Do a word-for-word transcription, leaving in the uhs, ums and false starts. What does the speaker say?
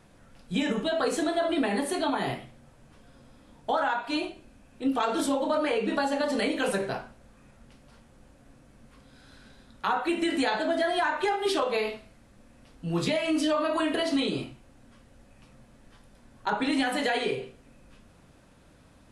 ये रुपए पैसे मैंने अपनी मेहनत से कमाया है और आपके इन फालतू शौकों पर मैं एक भी पैसा खर्च नहीं कर सकता। आपकी तीर्थ यात्रा पर जाना ये आपकी अपनी शौक है, मुझे इन शौक में कोई इंटरेस्ट नहीं है। आप प्लीज यहां से जाइए।